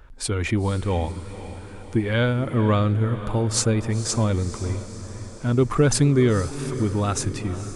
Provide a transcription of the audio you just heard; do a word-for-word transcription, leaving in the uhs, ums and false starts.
So she went on, the air around her pulsating silently and oppressing the earth with lassitude.